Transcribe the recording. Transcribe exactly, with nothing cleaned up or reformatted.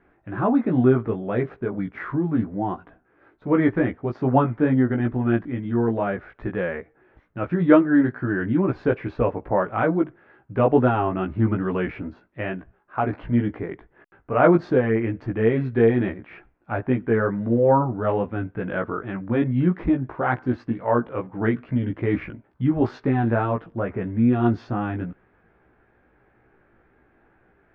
and how we can live the life that we truly want. So what do you think? What's the one thing you're going to implement in your life today? Now, if you're younger in your career and you want to set yourself apart, I would double down on human relations and how to communicate. But I would say in today's day and age, I think they are more relevant than ever. And when you can practice the art of great communication, you will stand out like a neon sign in